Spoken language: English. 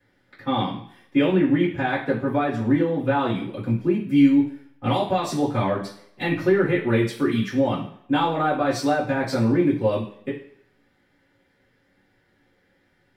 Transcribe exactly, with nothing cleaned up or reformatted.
com, the only repack that provides real value, a complete view on all possible cards, and clear hit rates for each one. Now when I buy slab packs on Arena Club, it